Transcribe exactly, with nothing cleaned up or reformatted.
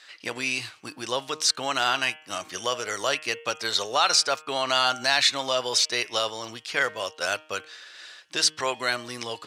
Yeah, we, we, we love what's going on. I don't know if you love it or like it, but there's a lot of stuff going on, national level, state level, and we care about that. But this program, Lean Local,